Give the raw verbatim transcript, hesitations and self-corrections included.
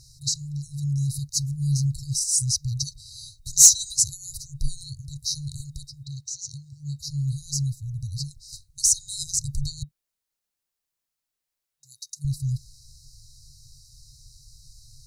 was only having the effects of raising costs this winter, consumers are often paying reduction in petrol taxes and reduction in housing affordability. S M Es are prepared to twenty-five